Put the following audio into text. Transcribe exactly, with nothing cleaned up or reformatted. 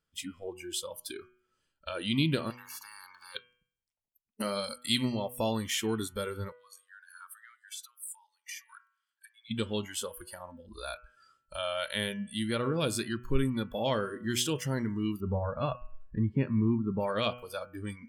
that you hold yourself to. Uh, you need to understand that uh, even while falling short is better than it was a year and a half ago, you're still falling short. And you need to hold yourself accountable to that. Uh, and you've got to realize that you're putting the bar, you're still trying to move the bar up. And you can't move the bar up without doing